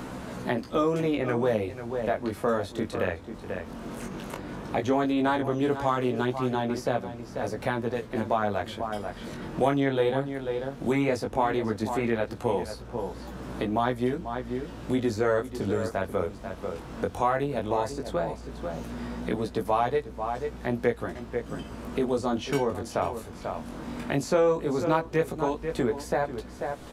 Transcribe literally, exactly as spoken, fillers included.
and only in a way that refers to today. I joined the United Bermuda Party in nineteen ninety-seven as a candidate in a by-election. One year later, we as a party were defeated at the polls. In my view, we deserved to lose that vote. The party had lost its way. It was divided and bickering. It was unsure of itself. And so it was not difficult to accept